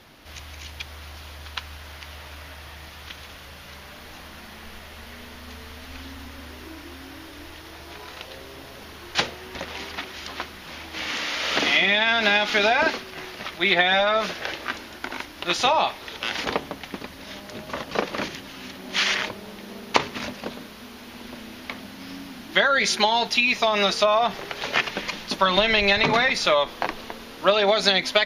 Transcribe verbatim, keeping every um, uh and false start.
And after that, we have the saw. Very small teeth on the saw. It's for limbing anyway, so really wasn't expecting